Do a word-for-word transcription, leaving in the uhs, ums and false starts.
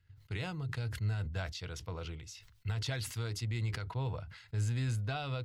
Прямо как на даче расположились. Начальства тебе никакого. Звезда в